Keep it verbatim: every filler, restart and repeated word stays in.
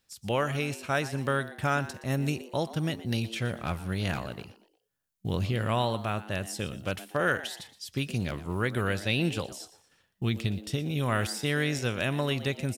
Borges-Heisenberg, Kant, and the ultimate nature of reality. We'll hear all about that soon. But first, speaking of rigorous angels, we continue our series of Emily Dickinson